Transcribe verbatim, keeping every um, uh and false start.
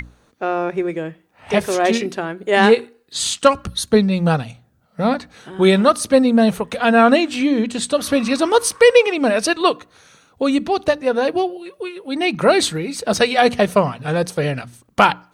Oh, here we go. Declaration to, time. Yeah. yeah. Stop spending money. Right? Uh, we are not spending money for, and I need you to stop spending. She goes, I'm not spending any money. I said, look, well, you bought that the other day. Well, we, we, we need groceries. I say, yeah, okay, fine. No, that's fair enough. But